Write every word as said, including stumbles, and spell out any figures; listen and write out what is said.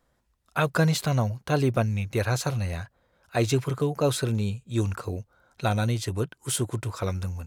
आफगानिस्तानाव तालिबाननि देरहासारनाया आइजोफोरखौ गावसोरनि इयुनखौ लानानै जोबोद उसु-खुथु खालामदोंमोन।